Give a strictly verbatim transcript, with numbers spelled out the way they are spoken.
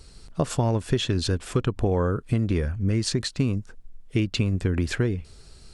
A Fall of Fishes at Futtehpore, India, May sixteenth, eighteen thirty-three.